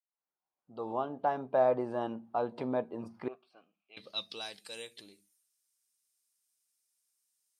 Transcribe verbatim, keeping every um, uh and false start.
The one time pad is an ultimate inscription if applied correctly.